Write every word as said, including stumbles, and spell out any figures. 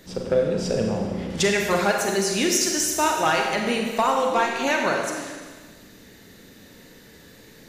Jennifer Hudson is used to the spotlight and being followed by cameras.